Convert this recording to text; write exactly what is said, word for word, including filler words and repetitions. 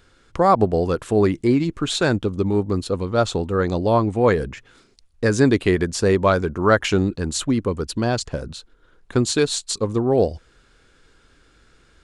Probable that fully eighty percent of the movements of a vessel during a long voyage, as indicated, say, by the direction and sweep of its mastheads, consists of the roll.